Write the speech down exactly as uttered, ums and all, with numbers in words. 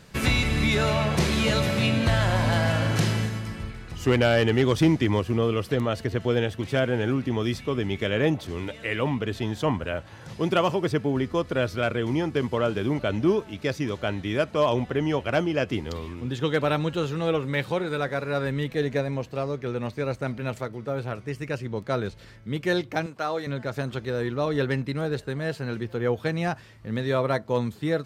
Y el final. Suena Enemigos íntimos, uno de los temas que se pueden escuchar en el último disco de Mikel Erenchun, El hombre sin sombra, un trabajo que se publicó tras la reunión temporal de Duncan Du y que ha sido candidato a un premio Grammy Latino. Un disco que para muchos es uno de los mejores de la carrera de Mikel y que ha demostrado que el donostiarra está en plenas facultades artísticas y vocales. Mikel canta hoy en el Café Antxokia de Bilbao y el veintinueve de este mes en el Victoria Eugenia. En medio habrá concierto